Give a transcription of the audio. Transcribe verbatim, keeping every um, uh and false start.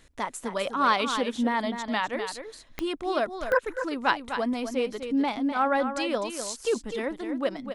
That's the, That's way, the way I should have managed, managed matters. matters. People, People are perfectly, perfectly right, right when they say that men are a deal stupider than women.